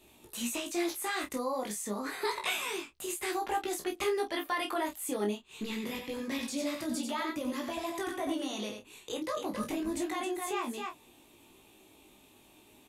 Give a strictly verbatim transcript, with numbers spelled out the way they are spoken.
Ti sei già alzato, orso? Ti stavo proprio aspettando per fare colazione. Mi andrebbe un bel gelato gigante e una bella torta di mele. E dopo potremo giocare insieme.